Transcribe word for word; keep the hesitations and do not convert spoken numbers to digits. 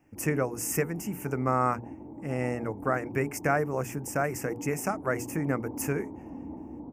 two dollars seventy for the Mar and or Grey and Beak stable, I should say. So Jessup, race two, number two.